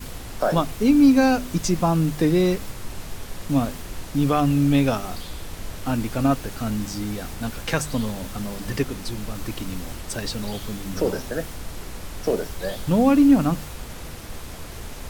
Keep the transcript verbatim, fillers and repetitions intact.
はい、まあエミが一番手で、まあにばんめがアンリかなって感じやん。なんかキャストのあの出てくる順番的にも最初のオープニングのそうですねそうですねの割にはなんか